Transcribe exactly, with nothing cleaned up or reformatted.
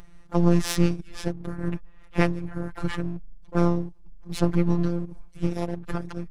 All I see, said Bernard, handing her a cushion. Well, some people do, he added kindly.